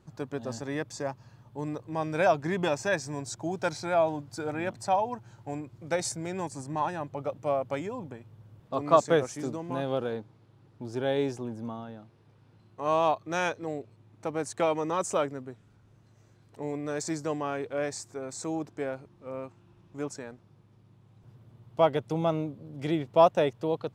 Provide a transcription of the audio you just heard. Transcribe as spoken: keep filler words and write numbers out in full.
tur pie tās riepas, jā. Un man reāli gribējās ēst, un skūters reāli riep cauri, un desmit minūtes līdz mājām pa, pa, pa ilgi bija. A, kāpēc tu nevarēji uzreiz līdz mājām? À, nē, nu, tāpēc, kā man atslēga nebija. Un es izdomāju ēst sūdu pie uh, vilciena. Pagad, tu man gribi pateikt to, ka